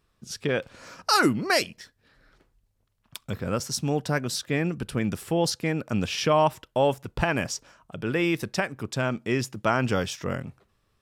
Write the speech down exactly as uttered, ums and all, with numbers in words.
skirt. Oh, mate! Okay, that's the small tag of skin between the foreskin and the shaft of the penis. I believe the technical term is the banjo string.